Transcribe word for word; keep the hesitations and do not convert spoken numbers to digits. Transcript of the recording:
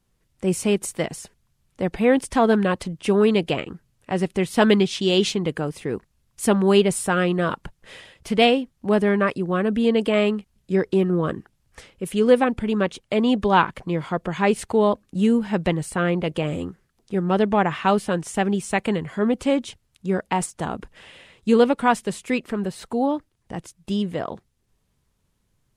They say it's this. Their parents tell them not to join a gang, as if there's some initiation to go through, some way to sign up. Today, whether or not you want to be in a gang, you're in one. If you live on pretty much any block near Harper High School, you have been assigned a gang. Your mother bought a house on seventy-second and Hermitage, you're S-Dub. You live across the street from the school, that's D-Ville.